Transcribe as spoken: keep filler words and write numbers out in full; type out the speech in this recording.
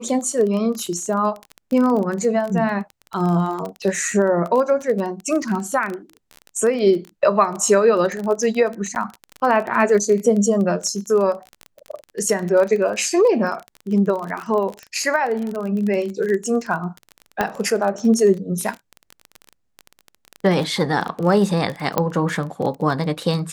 天气的原因取消，因为我们这边在、嗯、呃，就是欧洲这边经常下雨，所以网球有的时候就约不上。后来大家就是渐渐的去做选择这个室内的运动，然后室外的运动因为就是经常呃会受到天气的影响。对，是的，我以前也在欧洲生活过，那个天气